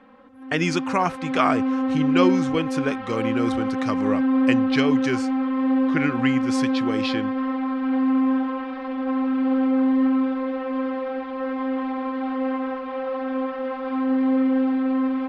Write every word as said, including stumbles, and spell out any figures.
And he's a crafty guy. He knows when to let go and he knows when to cover up. And Joe just couldn't read the situation.